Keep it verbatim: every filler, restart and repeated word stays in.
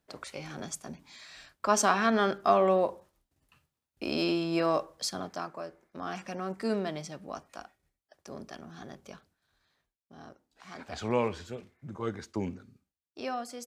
ajatuksia hänestä. Niin kasa, hän on ollut jo, sanotaanko, että mä oon ehkä noin kymmenisen vuotta tuntenut hänet. Ja mä häntä... Ja sulla on ollut siis oikeasti tuntenut? Joo, siis